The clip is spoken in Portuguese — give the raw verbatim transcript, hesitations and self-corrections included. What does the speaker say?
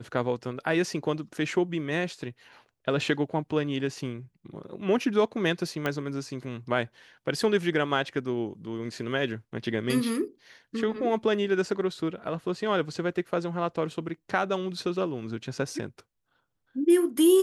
ficar voltando. Aí, assim, quando fechou o bimestre, ela chegou com uma planilha, assim, um monte de documento, assim, mais ou menos assim, com, vai, parecia um livro de gramática do, do ensino médio, antigamente. Uhum. Chegou com Uhum. uma planilha dessa grossura. Ela falou assim, olha, você vai ter que fazer um relatório sobre cada um dos seus alunos. Eu tinha sessenta. Meu